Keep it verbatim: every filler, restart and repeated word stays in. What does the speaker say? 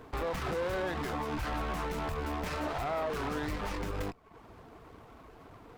the pig. I'll reach